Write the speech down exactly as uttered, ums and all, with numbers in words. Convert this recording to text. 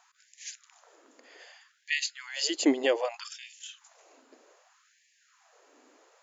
песня увезите меня в андахаус.